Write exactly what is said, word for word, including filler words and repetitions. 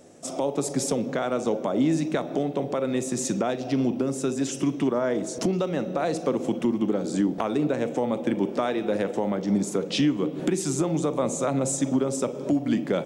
As pautas que são caras ao país e que apontam para a necessidade de mudanças estruturais, fundamentais para o futuro do Brasil. Além da reforma tributária e da reforma administrativa, precisamos avançar na segurança pública.